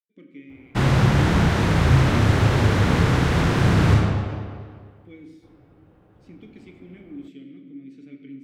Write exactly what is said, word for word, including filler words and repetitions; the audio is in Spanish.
Porque pues siento que sí fue una evolución, ¿no? Como dices al principio.